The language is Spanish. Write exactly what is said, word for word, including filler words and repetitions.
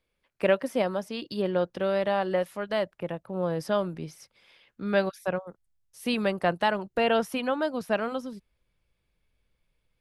Creo que se llama así, y el otro era Left four Dead, que era como de zombies. Me gustaron, sí, me encantaron, pero sí no me gustaron los